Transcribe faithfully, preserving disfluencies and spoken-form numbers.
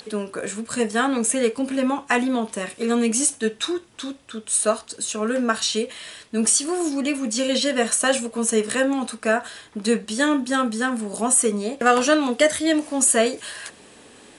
Donc je vous préviens, donc c'est les compléments alimentaires. Il en existe de toutes, toutes, toutes sortes sur le marché. Donc si vous, vous voulez vous diriger vers ça, je vous conseille vraiment en tout cas de bien, bien, bien vous renseigner. On va rejoindre mon quatrième conseil.